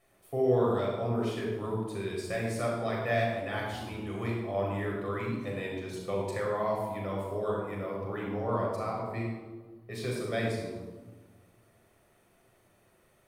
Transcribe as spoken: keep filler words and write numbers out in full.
for a ownership group to say something like that and actually do it on year three and then just go tear off, you know, four, you know, three more on top of it. It's just amazing.